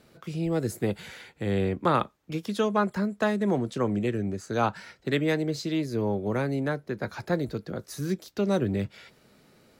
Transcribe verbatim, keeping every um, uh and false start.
作品はですね、えー、まあ劇場版単体でももちろん見れるんですが、テレビアニメシリーズをご覧になってた方にとっては続きとなるね